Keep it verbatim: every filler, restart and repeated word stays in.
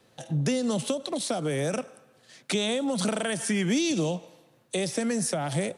de nosotros saber que hemos recibido ese mensaje